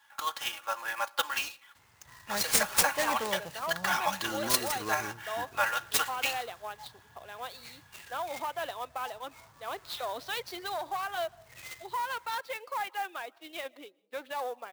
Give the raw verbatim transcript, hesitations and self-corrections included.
cơ thể và về mặt tâm lý nó sẽ sẵn sàng đón nhận tất cả mọi thứ sẽ xảy ra và nó chuẩn bị.两万一，然后我花到两万八、两万两万九，所以其实我花了我花了八千块在买纪念品，就知道我买。